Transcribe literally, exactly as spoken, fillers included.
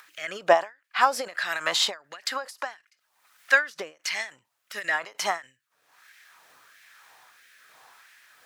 Any better? Housing economists share what to expect. Thursday at ten. Tonight at ten.